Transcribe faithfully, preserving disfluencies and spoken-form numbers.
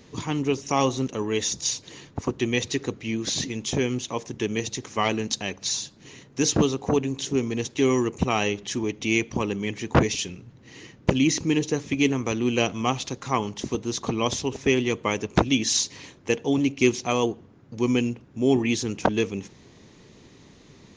one hundred thousand arrests for domestic abuse in terms of the Domestic Violence Acts. This was according to a ministerial reply to a D A parliamentary question. Police Minister Fikile Mbalula must account for this colossal failure by the police that only gives our women more reason to live in